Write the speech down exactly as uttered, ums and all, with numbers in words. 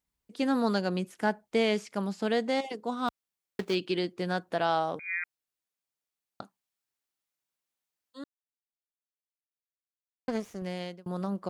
きのものが見つかって、しかもそれでご飯ていけるってなったらあ。うん。そうですね、でもなんか